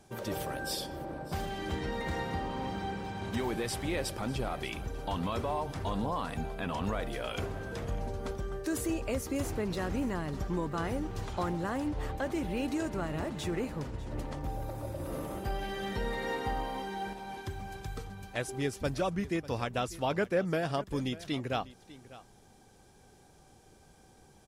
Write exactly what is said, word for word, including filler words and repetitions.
Difference. You're with S B S Punjabi on mobile, online and on radio. ਤੁਸੀਂ S B S Punjabi ਨਾਲ mobile, online ਅਤੇ radio ਦੁਆਰਾ ਜੁੜੇ ਹੋ। S B S Punjabi ਤੇ ਤੁਹਾਡਾ ਸਵਾਗਤ ਹੈ। ਮੈਂ ਹਾਂ ਪੁਨੀਤ ਢਿੰਗਰਾ।